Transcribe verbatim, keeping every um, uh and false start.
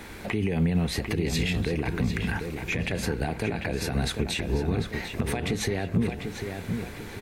aprilie o mie nouă sute treizeci și doi la Câmpina. Și această dată la care s-a născut și Google mă face să-i admir.